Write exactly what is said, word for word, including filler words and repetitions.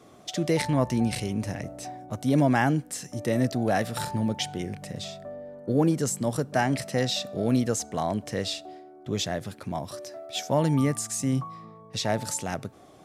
Erinnerst du dich noch an deine Kindheit? An die Momente, in denen du einfach nur gespielt hast? Ohne dass du nachgedacht hast, ohne dass du geplant hast. Du hast einfach gemacht. Du warst voll im Jetzt, hast einfach das Leben